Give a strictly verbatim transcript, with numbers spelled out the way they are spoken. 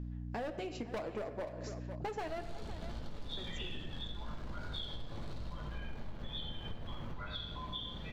I don't think she bought a Dropbox. Because I don't...